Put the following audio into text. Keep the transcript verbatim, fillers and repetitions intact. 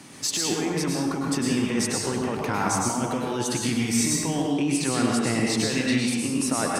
Stuart Wiggs and welcome to the Investopoly podcast. My goal is to give you simple, easy to understand strategies, insights